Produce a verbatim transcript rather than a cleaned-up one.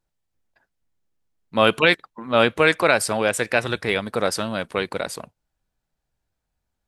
Me voy por el, me voy por el corazón, voy a hacer caso a lo que diga mi corazón y me voy por el corazón.